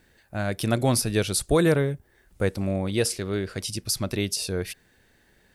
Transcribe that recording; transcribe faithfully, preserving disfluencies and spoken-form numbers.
Киногон содержит спойлеры, поэтому если вы хотите посмотреть